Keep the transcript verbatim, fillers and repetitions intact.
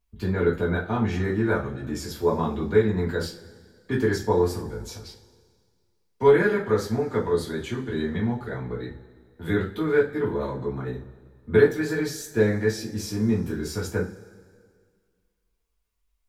septynioliktame amžiuje gyveno didysis flamandų dailininkas Piteris Polas Rubensas. Porelė prasmunka pro svečių priėmimo kambarį, virtuvę ir valgomąjį. Bretvizeris stengiasi įsiminti visas ten